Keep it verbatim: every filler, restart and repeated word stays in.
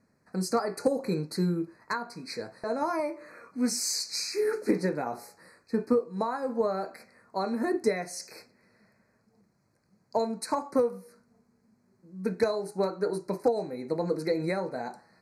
and started talking to our teacher. And I was stupid enough to put my work on her desk on top of the girl's work that was before me, the one that was getting yelled at.